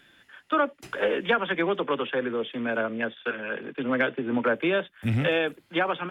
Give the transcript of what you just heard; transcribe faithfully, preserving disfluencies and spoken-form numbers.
Τώρα ε, διάβασα και εγώ το πρώτο σέλιδο σήμερα μιας, ε, της, της Δημοκρατίας. Mm-hmm. Ε, διάβασα